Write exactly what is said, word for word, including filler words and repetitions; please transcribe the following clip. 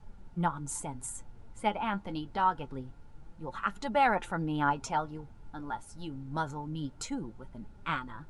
Nonsense, said Anthony doggedly. You'll have to bear it from me, I tell you, unless you muzzle me too with an Anna.